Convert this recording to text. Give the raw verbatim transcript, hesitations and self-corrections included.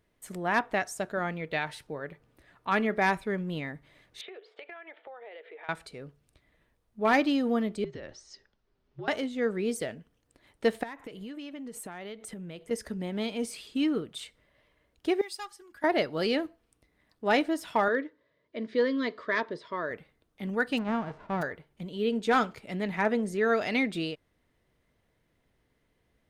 Slap that sucker on your dashboard, on your bathroom mirror. Shoot, stick it on your forehead if you have to. Why do you want to do this? What is your reason? The fact that you've even decided to make this commitment is huge. Give yourself some credit, will you? Life is hard, and feeling like crap is hard, and working out is hard, and eating junk and then having zero energy